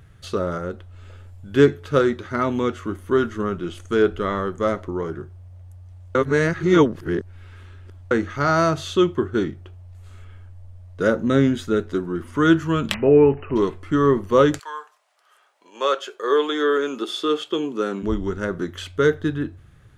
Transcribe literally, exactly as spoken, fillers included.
side dictate how much refrigerant is fed to our evaporator. A high superheat. That means that the refrigerant boiled to a pure vapor much earlier in the system than we would have expected it.